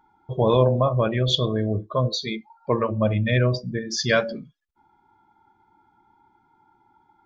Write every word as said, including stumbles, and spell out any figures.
Jugador más valioso de Wisconsin por los Marineros de Seattle.